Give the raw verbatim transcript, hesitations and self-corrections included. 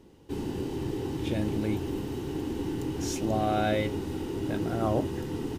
Gently slide them out.